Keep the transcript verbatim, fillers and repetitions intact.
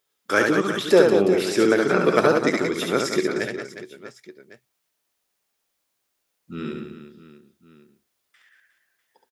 ガイドブック自体も必要なくなるのかなっていう気もしますけどね。うん。